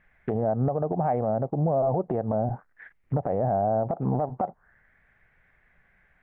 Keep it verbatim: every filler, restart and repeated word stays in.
thì uh, nó nó cũng hay mà nó cũng uh, hút tiền mà nó phải hả vắt vắt vắt